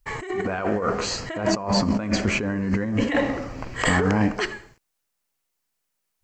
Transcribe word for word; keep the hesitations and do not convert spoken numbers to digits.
That works. That's awesome. Thanks for sharing your dream. Yeah. All right.